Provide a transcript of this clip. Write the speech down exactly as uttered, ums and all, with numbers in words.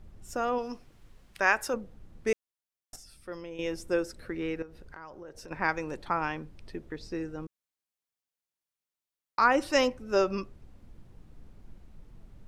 So that's a big plus for me, is those creative outlets and having the time to pursue them. I think the